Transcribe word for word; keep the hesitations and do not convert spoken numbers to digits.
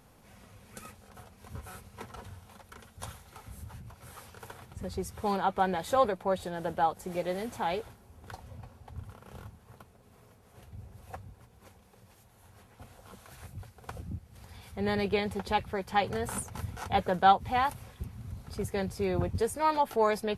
So she's pulling up on that shoulder portion of the belt to get it in tight. And then again, to check for tightness at the belt path, she's going to, with just normal force, make